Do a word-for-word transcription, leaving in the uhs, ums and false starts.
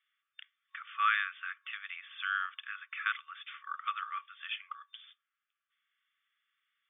Kafaya's activities served as a catalyst for other opposition groups.